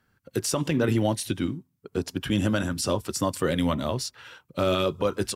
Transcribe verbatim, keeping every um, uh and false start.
It's something that he wants to do. It's between him and himself. It's not for anyone else. Uh, but it's